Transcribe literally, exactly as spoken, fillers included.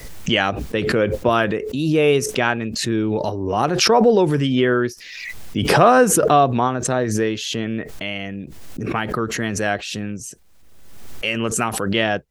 Yeah, they could. But E A has gotten into a lot of trouble over the years because of monetization and microtransactions. And let's not forget,